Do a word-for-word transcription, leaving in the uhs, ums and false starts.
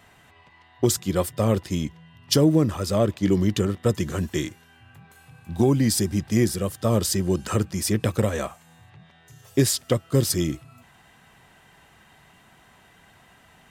उसकी रफ्तार थी चौवन हजार किलोमीटर प्रति घंटे। गोली से भी तेज रफ्तार से वो धरती से टकराया। इस टक्कर से